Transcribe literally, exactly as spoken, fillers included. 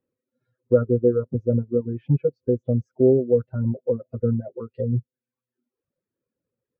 Rather, they represented relationships based on school, wartime, or other networking.